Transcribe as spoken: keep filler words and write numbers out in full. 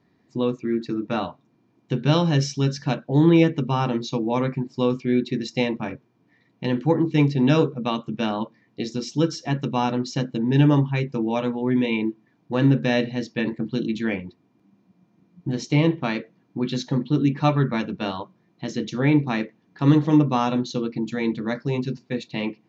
flow through to the bell. The bell has slits cut only at the bottom so water can flow through to the standpipe. An important thing to note about the bell is the slits at the bottom set the minimum height the water will remain when the bed has been completely drained. The standpipe, which is completely covered by the bell, has a drain pipe coming from the bottom so it can drain directly into the fish tank